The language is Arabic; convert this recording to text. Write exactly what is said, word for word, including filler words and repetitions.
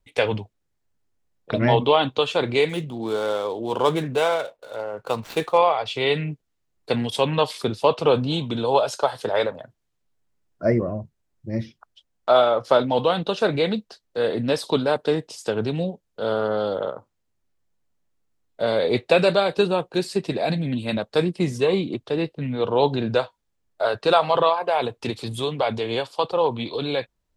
تاخده. تمام. الموضوع انتشر جامد و... والراجل ده آه، كان ثقة، عشان كان مصنف في الفترة دي باللي هو أذكى واحد في العالم يعني. ايوه اه. ماشي. آه، فالموضوع انتشر جامد. آه، الناس كلها ابتدت تستخدمه. آه، آه، ابتدى بقى تظهر قصة الأنمي من هنا. ابتدت ازاي؟ ابتدت إن الراجل ده آه، طلع مرة واحدة على التلفزيون بعد غياب فترة، وبيقول لك